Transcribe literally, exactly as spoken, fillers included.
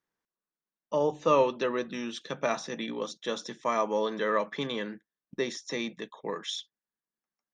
Although the reduced capacity was justifiable in their opinion, they stayed the course.